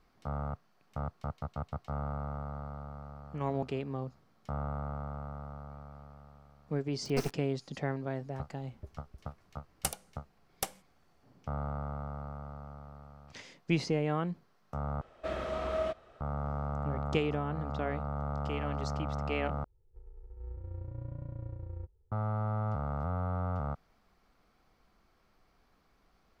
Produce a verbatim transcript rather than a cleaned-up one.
Normal gate mode. Where V C A decay is determined by that guy. V C A on. Or gate on, I'm sorry. Gate on just keeps the gate up.